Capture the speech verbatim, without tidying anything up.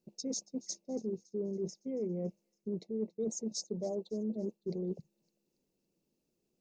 Artistic studies during this period included visits to Belgium and Italy.